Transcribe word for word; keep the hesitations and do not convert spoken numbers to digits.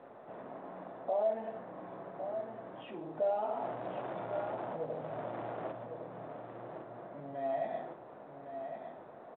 और चुका हूँ मैं मैं